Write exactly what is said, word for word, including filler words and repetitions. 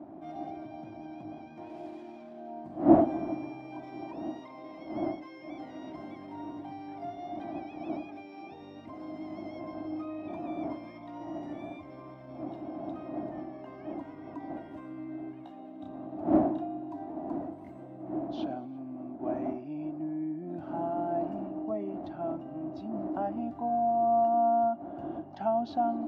上